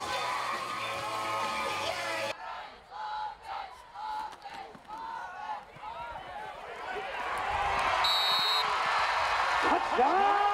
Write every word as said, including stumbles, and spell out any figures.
Touchdown!